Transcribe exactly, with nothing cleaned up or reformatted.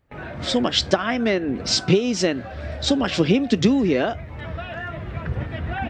So much time and space and so much for him to do here.